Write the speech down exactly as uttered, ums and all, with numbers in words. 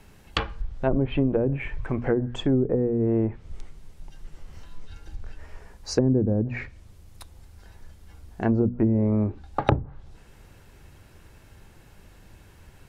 that machined edge compared to a sanded edge ends up being